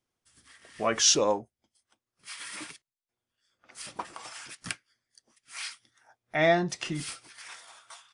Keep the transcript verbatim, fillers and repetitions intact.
like so. And keep